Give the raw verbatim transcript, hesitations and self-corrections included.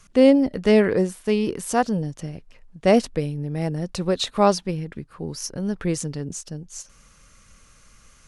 Then there is the sudden attack, that being the manner to which Crosby had recourse in the present instance.